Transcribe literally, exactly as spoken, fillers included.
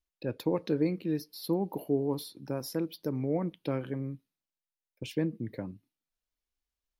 Der tote Winkel ist so groß, dass selbst der Mond darin verschwinden kann.